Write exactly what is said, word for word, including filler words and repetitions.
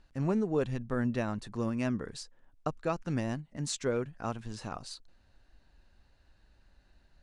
And when the wood had burned down to glowing embers, up got the man and strode out of his house.